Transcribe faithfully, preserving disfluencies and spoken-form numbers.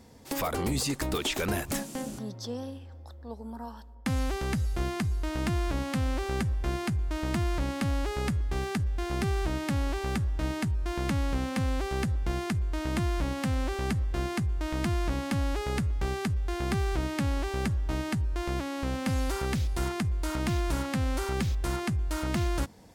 farmusic точка нет. диджей Кутлугмурод.